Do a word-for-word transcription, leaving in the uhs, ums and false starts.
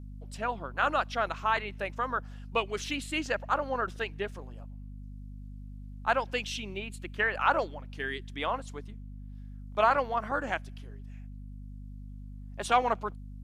tell her. Now, I'm not trying to hide anything from her, but when she sees that, I don't want her to think differently of them. I don't think she needs to carry it. I don't want to carry it, to be honest with you. But I don't want her to have to carry that. And so I want to protect